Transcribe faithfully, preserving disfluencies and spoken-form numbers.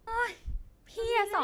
พี่อะสอง